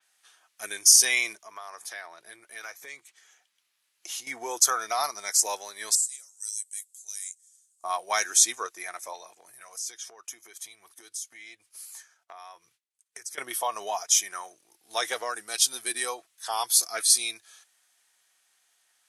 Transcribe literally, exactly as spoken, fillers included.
an insane amount of talent. And, and I think he will turn it on at the next level, and you'll see a really big play uh, wide receiver at the N F L level. You know, with six four, two fifteen with good speed. Um, it's going to be fun to watch. You know, like I've already mentioned in the video, comps I've seen